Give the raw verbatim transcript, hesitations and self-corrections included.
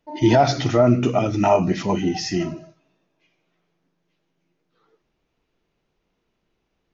He has to run to us now before he is seen.